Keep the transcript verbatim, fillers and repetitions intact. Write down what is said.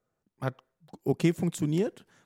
hat okay funktioniert,